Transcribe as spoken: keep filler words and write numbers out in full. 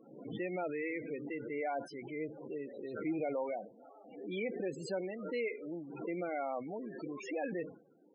tema de F T T H, que es, es, es fibra al hogar. Y es precisamente un tema muy crucial de